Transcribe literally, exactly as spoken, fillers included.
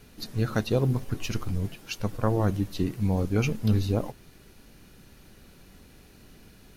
Я хотела бы подчеркнуть, что права детей и молодежи нельзя употреблять